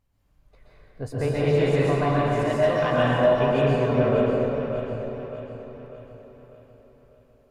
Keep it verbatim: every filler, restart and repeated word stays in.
The space is common central and